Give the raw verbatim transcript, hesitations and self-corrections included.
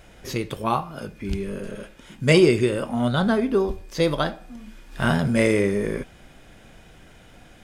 C'est trois, puis, euh, mais euh, on en a eu d'autres, c'est vrai. Hein, mais...